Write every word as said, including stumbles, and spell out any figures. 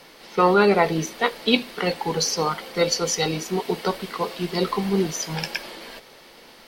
Fue un agrarista y precursor del socialismo utópico y del comunismo.